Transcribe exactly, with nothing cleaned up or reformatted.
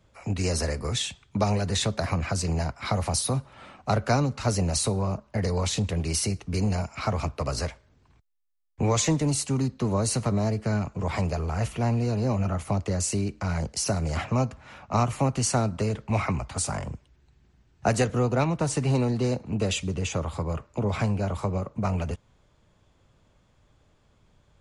দুই হাজার একুশ বাংলাদেশত এখন হাজিনা হারো পাঁচশো আর কানত হাজিনা সোয়া এডে ওয়াশিংটন ডিসিত বিন্না হারো হাত্ত বাজার Washington studio to voice of America Rohingya life line লিয়ারে ওনার আরফাতে আসি আই সামি আহমদ আরফাতে সাদের মোহাম্মদ হোসাইন আজের প্রোগ্রামত আছে দিহিনুল দে দেশ বিদেশের খবর রোহিঙ্গার খবর বাংলাদেশ